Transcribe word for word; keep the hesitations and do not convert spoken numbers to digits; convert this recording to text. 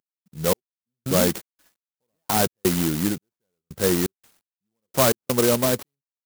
Nope. Mm-hmm. Like, I pay you. You didn't pay you. Fight somebody on my team.